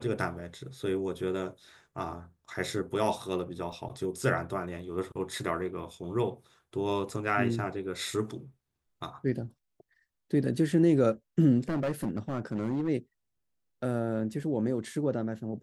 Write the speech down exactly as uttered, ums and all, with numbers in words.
这个蛋白质，所以我觉得啊，还是不要喝了比较好，就自然锻炼，有的时候吃点这个红肉，多增加一下这个食补啊。对的，对的，就是那个蛋白粉的话，可能因为呃，就是我没有吃过蛋白粉，我